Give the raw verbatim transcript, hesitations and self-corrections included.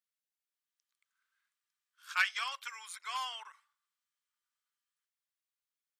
خیاط روزگار